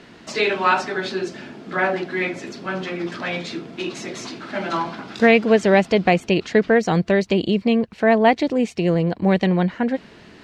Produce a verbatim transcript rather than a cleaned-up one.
State of Alaska versus Bradley Griggs. It's one J twenty-two eight sixty criminal. Grigg was arrested by state troopers on Thursday evening for allegedly stealing more than one hundred